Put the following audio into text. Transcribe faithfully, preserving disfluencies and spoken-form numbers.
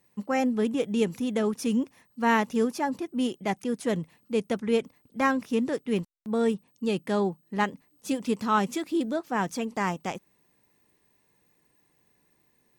quen với địa điểm thi đấu chính và thiếu trang thiết bị đạt tiêu chuẩn để tập luyện đang khiến đội tuyển bơi, nhảy cầu, lặn chịu thiệt thòi trước khi bước vào tranh tài tại